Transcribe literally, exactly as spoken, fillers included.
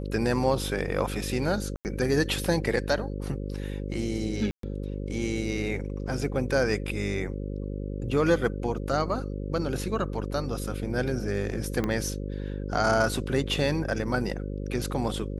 tenemos eh, oficinas, de, de hecho está en Querétaro, y, y haz de cuenta de que yo le reportaba, bueno, le sigo reportando hasta finales de este mes a Supply Chain Alemania, que es como su